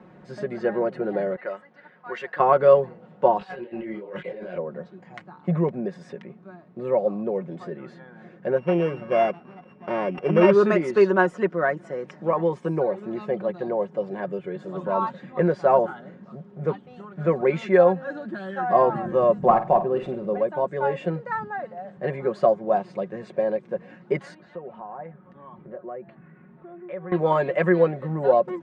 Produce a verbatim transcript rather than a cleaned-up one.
the cities ever went to in America were Chicago, Boston, and New York, in that order. He grew up in Mississippi. Those are all northern cities. And the thing is that um, in those they were cities, meant to be the most liberated. Right, well, it's the North, and you think like the North doesn't have those racism problems. In the South, the the ratio of the black population to the white population, and if you go Southwest, like the Hispanic, the, it's so high that like everyone everyone grew up